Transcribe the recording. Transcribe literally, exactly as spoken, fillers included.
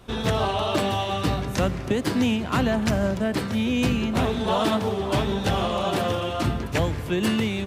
ثبتني على هذا الدين الله الله واغفر لي